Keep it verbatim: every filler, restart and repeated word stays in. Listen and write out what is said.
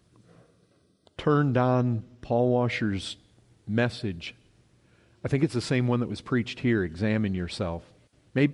turned on Paul Washer's message, I think it's the same one that was preached here, examine yourself. Maybe,